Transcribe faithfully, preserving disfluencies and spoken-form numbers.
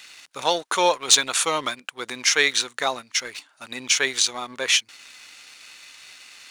The whole court was in a ferment with intrigues of gallantry and intrigues of ambition.